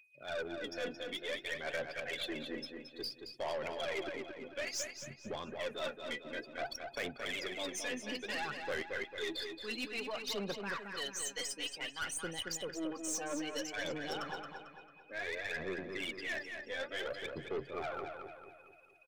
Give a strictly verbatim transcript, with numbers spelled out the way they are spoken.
uh, in terms of video game adaptations, it's just, just far and away the best one ever. Faint praise in one sense, but it's very, very good. Will you be watching the BAFTAs this weekend? That's the next awards ceremony that's coming up. Yeah, yeah, indeed, yeah, yeah, very much looking forward to that.